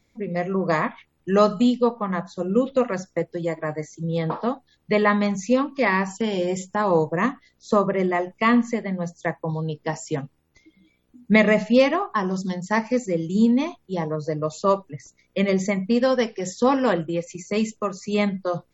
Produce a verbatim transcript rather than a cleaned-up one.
en primer lugar, lo digo con absoluto respeto y agradecimiento de la mención que hace esta obra sobre el alcance de nuestra comunicación. Me refiero a los mensajes del I N E y a los de los soples, en el sentido de que solo el dieciséis por ciento